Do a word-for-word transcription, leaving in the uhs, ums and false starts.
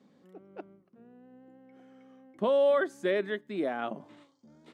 Poor Cedric the Owl.